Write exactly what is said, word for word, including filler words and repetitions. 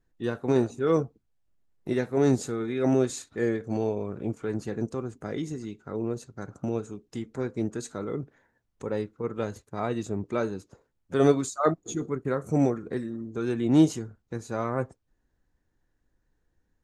Y ya comenzó, y ya comenzó, digamos, eh, como influenciar en todos los países y cada uno sacar como su tipo de quinto escalón por ahí por las calles o en plazas. Pero me gustaba mucho porque era como el, lo del inicio, que estaba